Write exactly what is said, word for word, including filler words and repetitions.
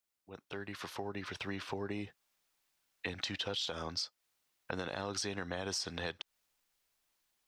went thirty for forty for three forty and two touchdowns. And then Alexander Mattison had